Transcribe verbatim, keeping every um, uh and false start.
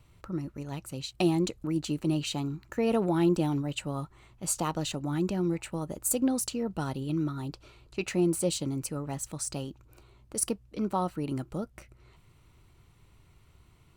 promote relaxation and rejuvenation. Create a wind-down ritual. Establish a wind-down ritual that signals to your body and mind to transition into a restful state. This could involve reading a book,